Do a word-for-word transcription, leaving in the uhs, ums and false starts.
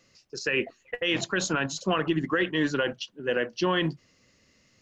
to say, hey, it's Kristen. I just want to give you the great news that I've, that I've joined